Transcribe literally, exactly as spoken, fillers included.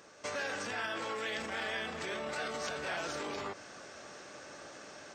The tambourine man comes and